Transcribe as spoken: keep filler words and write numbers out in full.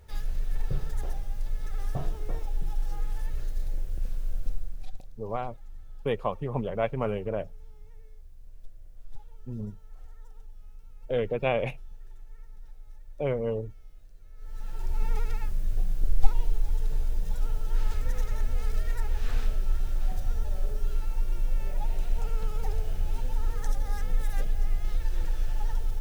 หรือว่าเสกของที่ผมอยากได้ขึ้นมาเลยก็ได้อืมเออก็ใช่เออเออ